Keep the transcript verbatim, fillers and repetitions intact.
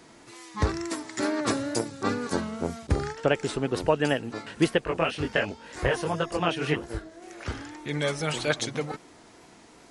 Rekli su mi, gospodine, vi ste promašili temu. Ja sam onda promašio život. I ne znam šta će da bude.